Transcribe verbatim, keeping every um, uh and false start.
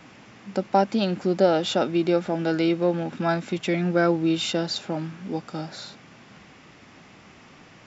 the party included A short video from the Labour Movement featuring well wishes from workers